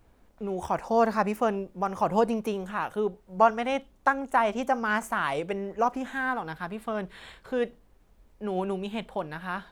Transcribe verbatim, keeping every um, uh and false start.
หนูขอโทษค่ะพี่เฟิร์นบอลขอโทษจริงๆค่ะคือบอลไม่ได้ตั้งใจที่จะมาสายเป็นรอบที่ห้าหรอกนะคะพี่เฟิร์นคือหนูหนูมีเหตุผลนะคะ